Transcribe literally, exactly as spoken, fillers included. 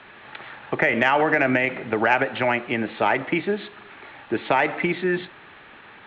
Okay, now we're going to make the rabbet joint in the side pieces. The side pieces